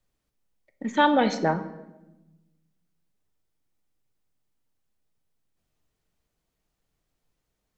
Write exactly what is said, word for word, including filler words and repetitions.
E, Sen başla.